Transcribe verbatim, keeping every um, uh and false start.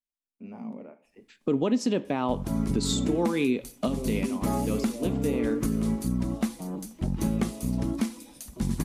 No, what I see. But what is it about the story of Dayanara, those who live there,